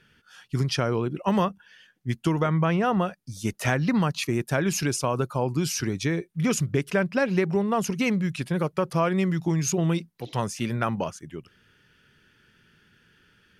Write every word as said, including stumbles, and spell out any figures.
yılın şairi olabilir. Ama Victor Wembanyama yeterli maç ve yeterli süre sahada kaldığı sürece biliyorsun beklentiler LeBron'dan sonraki en büyük yetenek, hatta tarihin en büyük oyuncusu olmayı potansiyelinden bahsediyordu.